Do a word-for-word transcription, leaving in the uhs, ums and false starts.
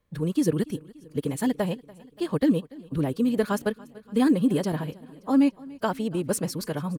دھونے کی ضرورت تھی، لیکن ایسا لگتا ہے کہ ہوٹل میں دھلائی کی میری درخواست پر دھیان نہیں دیا جا رہا ہے اور میں کافی بے بس محسوس کر رہا ہوں۔